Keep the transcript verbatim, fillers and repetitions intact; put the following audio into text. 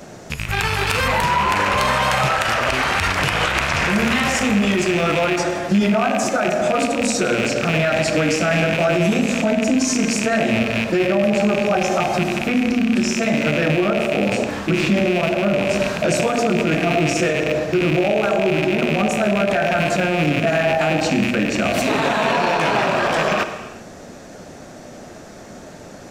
In the massive news in robotics, the United States Postal Service coming out this week saying that by the year twenty sixteen, they're going to replace up to fifty percent of their workforce with human-like robots. A spokesman for the company said that the rollout will begin once they work out how to turn on the bad attitude feature.